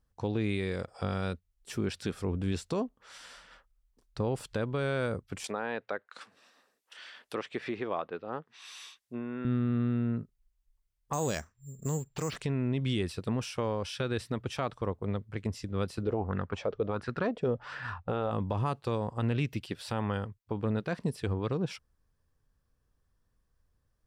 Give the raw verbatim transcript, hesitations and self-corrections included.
коли е, чуєш цифру в двісті, то в тебе починає так трошки фігівати, так? М- Але, ну, трошки не б'ється, тому що ще десь на початку року, наприкінці двадцять другого, на початку двадцять третього, багато аналітиків саме по бронетехніці говорили, що